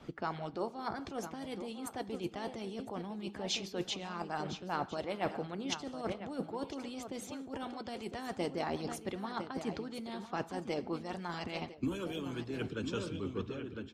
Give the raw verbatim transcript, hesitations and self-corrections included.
Ca Moldova într-o stare de instabilitate economică și socială. La părerea comuniștilor, boicotul este singura modalitate de a exprima atitudinea față de guvernare. Noi avem în vedere pe această boicotare